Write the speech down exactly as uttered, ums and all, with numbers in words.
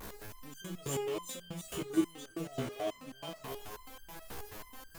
Nous sommes en Europe,